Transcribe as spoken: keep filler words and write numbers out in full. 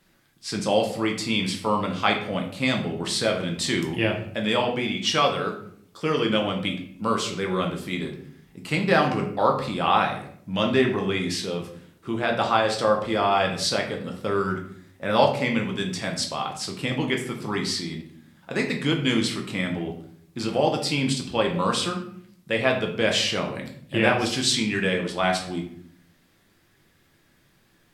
since all three teams, Furman, High Point, Campbell, were seven and two, yeah. and they all beat each other, clearly no one beat Mercer. They were undefeated. It came down to an R P I Monday release of who had the highest R P I, the second and the third, and it all came in within ten spots. So Campbell gets the three seed. I think the good news for Campbell is of all the teams to play Mercer, they had the best showing. And yes. that was just senior day. It was last week.